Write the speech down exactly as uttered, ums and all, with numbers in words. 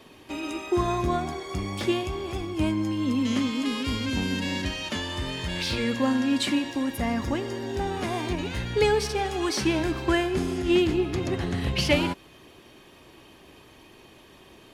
过往天明，时光一去不再回来，留下无限回忆。谁